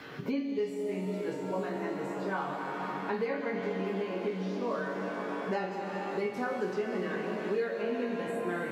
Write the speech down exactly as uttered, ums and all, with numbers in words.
did this thing to this woman and this child, and they're going to be making sure that they tell the Gemini, we're ending this marriage.